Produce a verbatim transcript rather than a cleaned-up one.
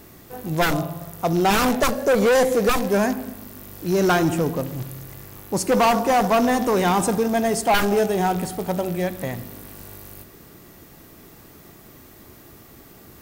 One. अब nine तक तो ये फिगर जो है ये लाइन शो कर दूँ, उसके बाद क्या वन है तो यहाँ से फिर मैंने स्टार लिया तो यहाँ किस पे ख़त्म किया टेन।